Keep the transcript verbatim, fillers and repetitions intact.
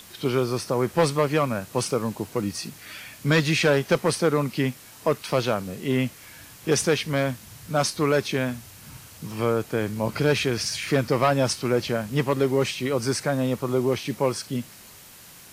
które zostały pozbawione posterunków policji. My dzisiaj te posterunki odtwarzamy i jesteśmy na stulecie, w tym okresie świętowania stulecia niepodległości, odzyskania niepodległości Polski.